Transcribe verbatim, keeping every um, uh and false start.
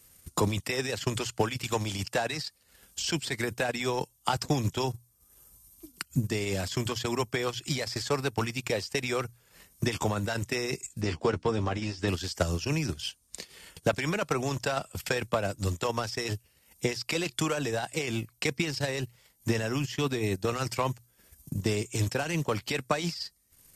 Comité de Asuntos Político-Militares, subsecretario adjunto de Asuntos Europeos y asesor de política exterior del comandante del Cuerpo de Marines de los Estados Unidos. La primera pregunta, Fer, para don Tomás es, es ¿qué lectura le da él, qué piensa él del anuncio de Donald Trump de entrar en cualquier país